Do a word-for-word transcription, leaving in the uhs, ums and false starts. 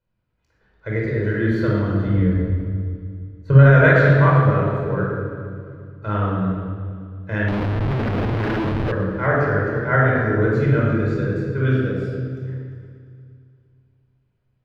I get to introduce someone to you. So I I've actually talked about it before, um, and, you know, you're from our church or our neck of the woods, you know who this is. Who is this?